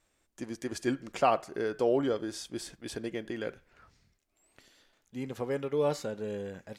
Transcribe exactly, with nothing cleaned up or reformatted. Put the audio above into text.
det, vil, det vil stille dem klart øh, dårligere, hvis, hvis, hvis han ikke er en del af det. Line, forventer du også, at, øh, at